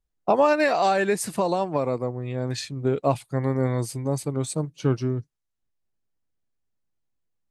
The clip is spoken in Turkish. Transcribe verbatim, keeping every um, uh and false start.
Ama hani ailesi falan var adamın, yani şimdi Afgan'ın en azından sanıyorsam çocuğu.